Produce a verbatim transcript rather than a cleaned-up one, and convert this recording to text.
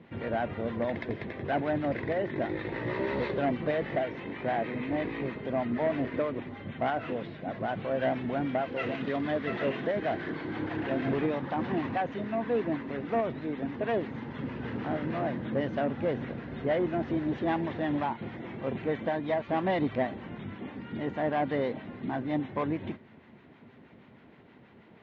Gerardo López, la buena orquesta, trompetas, clarinetes, trombones, todo, bajos, abajo era un buen bajo don Diomedes Ortega, que murió también, casi no viven, pues dos viven, tres, no hay de esa orquesta. Y ahí nos iniciamos en la Orquesta Jazz América, esa era de, más bien política.